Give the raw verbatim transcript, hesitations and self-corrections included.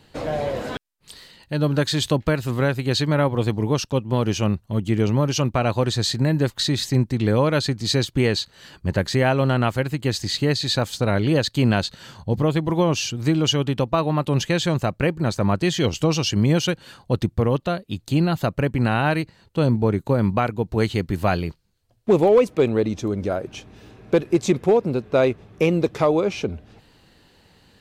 Εν τω μεταξύ, στο Πέρθ βρέθηκε σήμερα ο Πρωθυπουργός Σκοτ Μόρισον. Ο κύριος Μόρισον παραχώρησε συνέντευξη στην τηλεόραση της ες μπι ες. Μεταξύ άλλων, αναφέρθηκε στις σχέσεις Αυστραλίας-Κίνας. Ο Πρωθυπουργός δήλωσε ότι το πάγωμα των σχέσεων θα πρέπει να σταματήσει, ωστόσο σημείωσε ότι πρώτα η Κίνα θα πρέπει να άρει το εμπορικό εμπάργκο που έχει επιβάλει. We've always been ready to engage, but it's important that they end the coercion.